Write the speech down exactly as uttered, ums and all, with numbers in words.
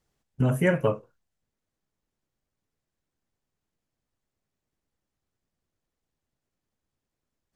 ¿No es cierto?